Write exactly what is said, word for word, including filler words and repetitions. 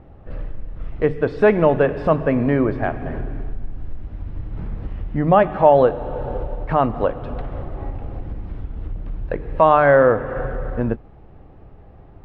It's the signal that something new is happening. You might call it conflict. Like fire in the